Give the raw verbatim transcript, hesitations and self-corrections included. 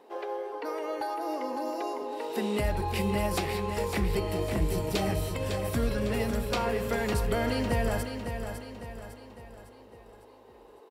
The Nebuchadnezzar, convicted them to death, threw them in the fiery furnace, burning their last